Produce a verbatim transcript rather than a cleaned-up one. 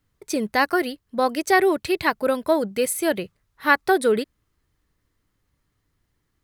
ଚିନ୍ତା କରି ବଗିଚାରୁ ଉଠି ଠାକୁରଙ୍କ ଉଦ୍ଦେଶ୍ୟରେ ହାତ ଯୋଡ଼ି